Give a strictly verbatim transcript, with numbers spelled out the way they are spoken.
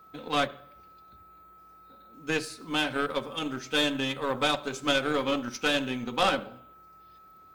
like this matter of understanding, or about this matter of understanding the Bible.